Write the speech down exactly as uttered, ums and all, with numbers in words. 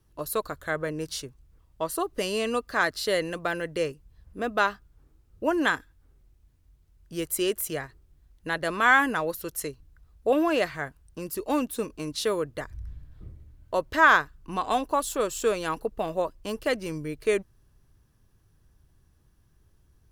ɔsɔ kakraba n'ekyir. Ɔsɔ panyin no kaa kyerɛɛ ne ba no dɛ, me ba, wo na yɛ tiatia, na dɛmara na wo so te. Wo ho yɛ har nti ontum nkyew da. Ɔpɛ a ma ɔnkɔ sorosoro Nyankopɔn hɔ nkɛgye mmirika